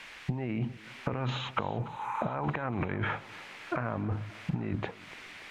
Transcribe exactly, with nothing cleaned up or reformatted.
Ni yr ysgol ail ganrif am nid.